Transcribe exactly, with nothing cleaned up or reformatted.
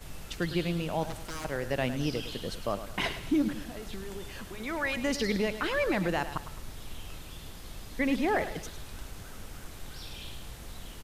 for giving me all the fodder that I needed for this book. You guys really, when you read this, you're going to be like, I remember that. You're going to hear it. It's